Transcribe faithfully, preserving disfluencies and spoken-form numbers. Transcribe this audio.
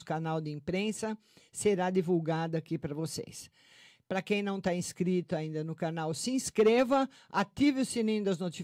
canal de imprensa, será divulgada aqui para vocês. Para quem não está inscrito ainda no canal, se inscreva, ative o sininho das notificações.